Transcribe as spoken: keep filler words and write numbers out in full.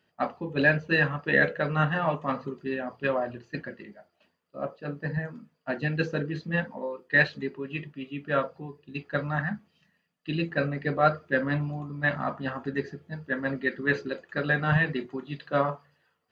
आपको बैलेंस से यहाँ पे ऐड करना है और पाँच सौ रुपये यहाँ पे वॉलेट से कटेगा। तो आप चलते हैं एजेंट सर्विस में और कैश डिपॉजिट पीजी पे आपको क्लिक करना है। क्लिक करने के बाद पेमेंट मोड में आप यहाँ पे देख सकते हैं पेमेंट गेटवे सेलेक्ट कर लेना है। डिपॉजिट का